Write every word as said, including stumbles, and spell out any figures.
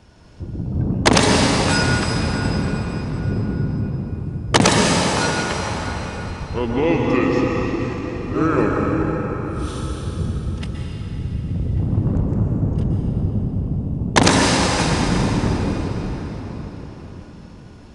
I love this. Damn.